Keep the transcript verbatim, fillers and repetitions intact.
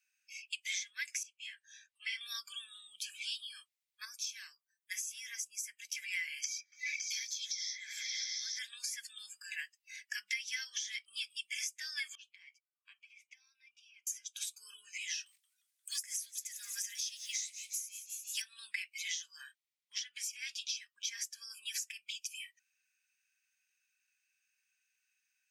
и прижимать к себе, к моему огромному удивлению, молчал, на сей раз не сопротивляясь. Дячич жив, он вернулся в Новгород, когда я уже, нет, не перестала его ждать, а перестала надеяться, что скоро увижу. После собственного возвращения из Швеции я многое пережила. Уже без Вятича участвовала в Невской битве.